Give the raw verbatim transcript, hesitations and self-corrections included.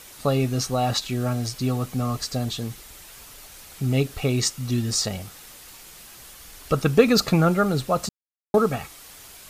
play this last year on his deal with no extension. Make Pace do the same. But the biggest conundrum is what to do with quarterback.